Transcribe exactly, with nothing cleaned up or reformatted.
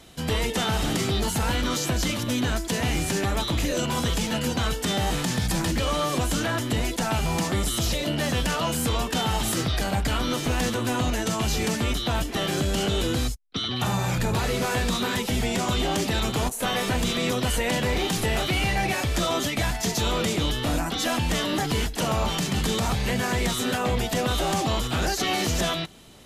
データみんな才能した時期になって、いずれは呼吸もできなくなって、大量を患っていたのをいつ死んでで直そうか。すっからかんのプライドが俺の足を引っ張ってる。ああ変わり映えのない日々を泳いで残された日々を惰性で生きて、ビール学校自学自長に酔っ払っちゃってんだきっと。報われない奴らを見てはどうも安心しちゃう。